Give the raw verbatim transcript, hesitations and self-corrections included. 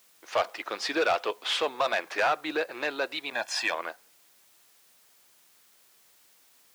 Infatti considerato sommamente abile nella divinazione.